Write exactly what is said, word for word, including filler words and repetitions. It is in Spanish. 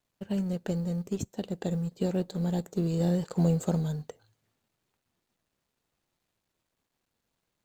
La guerra independentista le permitió retomar actividades como informante.